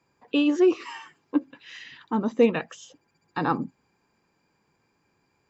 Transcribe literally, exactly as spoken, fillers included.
easy. I'm a phoenix, and I'm